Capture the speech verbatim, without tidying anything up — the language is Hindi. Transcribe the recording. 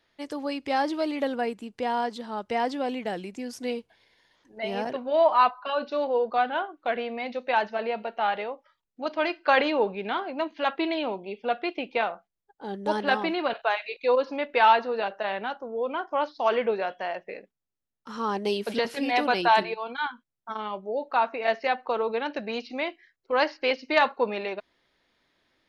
ने तो वही प्याज वाली डलवाई थी, प्याज, हाँ प्याज वाली डाली थी उसने। नहीं तो यार वो आपका जो होगा ना, कढ़ी में जो प्याज वाली आप बता रहे हो, वो थोड़ी कड़ी होगी ना, एकदम फ्लफी नहीं होगी। फ्लफी थी क्या? अ, वो ना ना। फ्लफी नहीं बन पाएगी, क्यों उसमें प्याज हो जाता है ना, तो वो ना थोड़ा सॉलिड हो जाता है फिर। हाँ नहीं, और जैसे फ्लफी मैं तो नहीं बता थी। रही हूँ ना, हाँ वो काफी ऐसे आप करोगे ना तो बीच में थोड़ा स्पेस भी आपको मिलेगा।